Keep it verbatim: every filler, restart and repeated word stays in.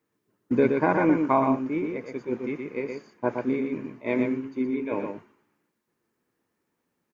The current county executive is Kathleen M. Jimino.